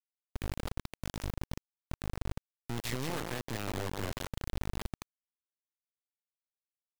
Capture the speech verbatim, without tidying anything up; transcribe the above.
Ничего опять не работает.